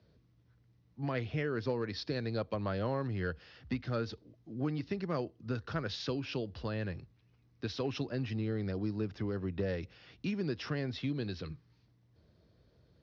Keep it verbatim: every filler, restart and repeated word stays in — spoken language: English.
my hair is already standing up on my arm here, because when you think about the kind of social planning, the social engineering that we live through every day, even the transhumanism